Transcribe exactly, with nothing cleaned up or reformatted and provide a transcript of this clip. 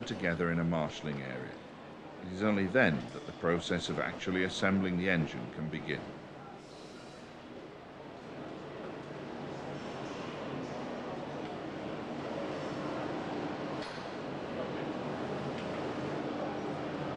together in a marshalling area. It is only then that the process of actually assembling the engine can begin.